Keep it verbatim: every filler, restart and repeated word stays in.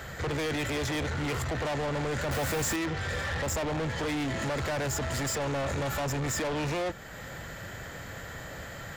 perder e reagir e recuperavam no meio campo ofensivo, passava muito por aí marcar essa posição na, na fase inicial do jogo.